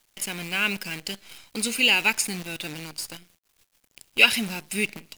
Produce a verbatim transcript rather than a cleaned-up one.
seltsamen Namen kannte und so viele Erwachsenenwörter benutzte. Joachim war wütend.